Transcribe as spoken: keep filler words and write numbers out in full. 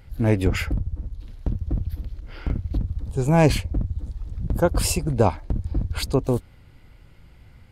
найдешь. Ты знаешь, как всегда, что-то